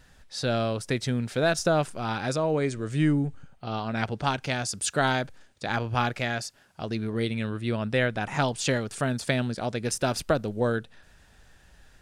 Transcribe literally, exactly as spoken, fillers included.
So stay tuned for that stuff. Uh, as always, review uh, on Apple Podcasts. Subscribe to Apple Podcasts. I'll leave you a rating and review on there. That helps. Share it with friends, families, all that good stuff. Spread the word.